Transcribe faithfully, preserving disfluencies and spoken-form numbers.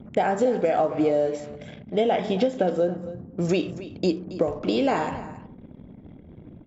The answer is very obvious. Then like he just doesn't read it properly lah.